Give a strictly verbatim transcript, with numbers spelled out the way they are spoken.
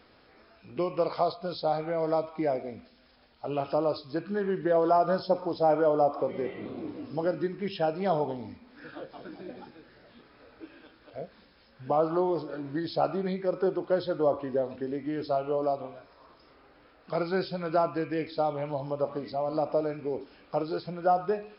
दो दरखास्तें साहिब औलाद की आ गई। अल्लाह ताला जितने भी बे औलाद हैं सबको साहिब औलाद कर दे, मगर जिनकी शादियां हो गई हैं, बाज लोग भी शादी नहीं करते तो कैसे दुआ की जाए उनके लिए कि ये साहिब औलाद हो जाए। कर्जे से निजात दे दे। एक साहब है मोहम्मद अकील साहब, अल्लाह ताला इनको कर्जे से निजात दे